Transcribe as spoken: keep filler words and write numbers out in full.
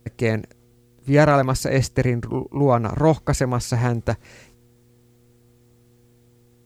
vierailemassa Esterin luona, rohkaisemassa häntä